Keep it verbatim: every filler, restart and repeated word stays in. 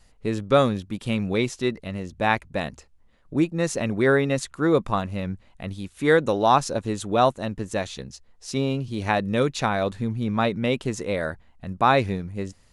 His bones became wasted and his back bent. Weakness and weariness grew upon him, and he feared the loss of his wealth and possessions, seeing he had no child whom he might make his heir, and by whom his